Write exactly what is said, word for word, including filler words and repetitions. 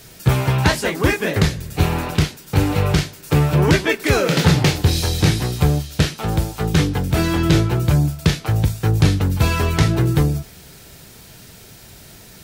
I say whip it. Whip it good.